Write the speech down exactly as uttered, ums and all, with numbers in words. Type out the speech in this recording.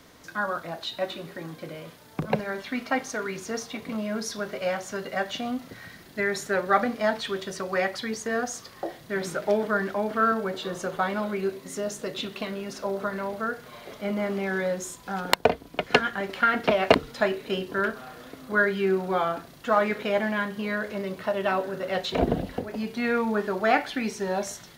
Armor Etch etching cream today. And there are three types of resist you can use with acid etching. There's the Rub and Etch, which is a wax resist. There's the Over and Over, which is a vinyl resist that you can use over and over. And then there is uh, con a contact type paper where you uh, draw your pattern on here and then cut it out with the etching. What you do with a wax resist